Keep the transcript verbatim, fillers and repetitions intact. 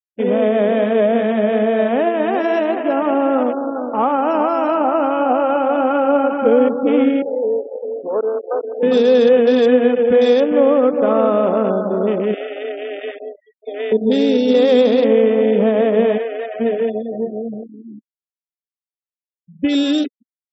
पे लौटाने के लिए है दिल